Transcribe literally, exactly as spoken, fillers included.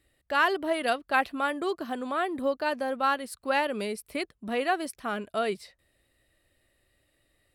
काल भैरव काठमाण्डूक हनुमानढोका दरबार स्क्वायरमे स्थित भैरवस्थान अछि।